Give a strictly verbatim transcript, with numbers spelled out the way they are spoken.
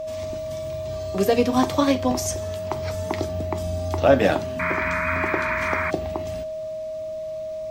Vous avez droit à trois réponses. Très bien.